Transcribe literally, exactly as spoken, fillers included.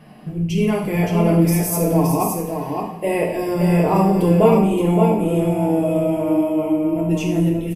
cugina che ha la mia stessa età e eh, ha avuto un bambino, bambino una decina di anni